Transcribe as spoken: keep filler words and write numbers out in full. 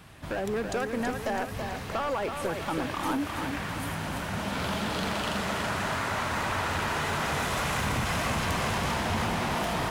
But you're dark enough that car lights are coming on.